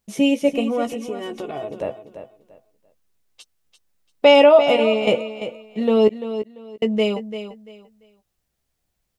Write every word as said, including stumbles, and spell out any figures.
Sí sé que es un asesinato, la verdad. Pero eh, lo de